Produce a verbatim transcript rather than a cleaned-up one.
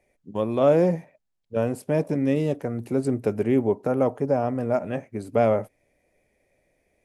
والله يعني سمعت ان هي كانت لازم تدريب وبتاع، لو كده يا عم لا نحجز بقى.